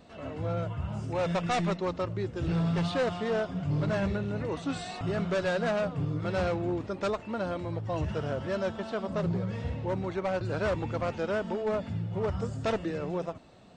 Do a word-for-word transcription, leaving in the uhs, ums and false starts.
وثقافة وتربية الكشاف هي منها من الأسس ينبنى لها منها وتنطلق منها من مقاومة الإرهاب، لأن الكشافة تربية، ومجابهة الإرهاب مكافحة الإرهاب هو هو التربية، هو